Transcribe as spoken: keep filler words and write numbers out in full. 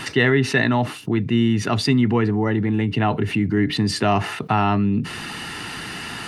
Scary setting off with these. I've seen you boys have already been linking up with a few groups and stuff. Um,